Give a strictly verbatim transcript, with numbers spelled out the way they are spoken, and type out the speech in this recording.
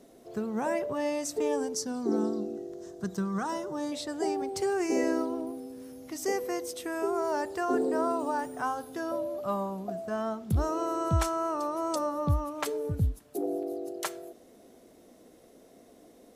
The right way is feeling so wrong, but the right way should lead me to you. Cause if it's true, I don't know what I'll do. Oh, the moon